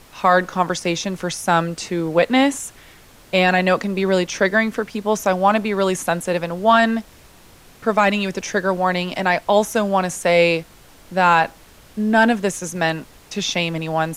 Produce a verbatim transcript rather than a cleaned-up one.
hard conversation for some to witness. And I know it can be really triggering for people. So I want to be really sensitive in one, providing you with a trigger warning. And I also want to say that none of this is meant to shame anyone.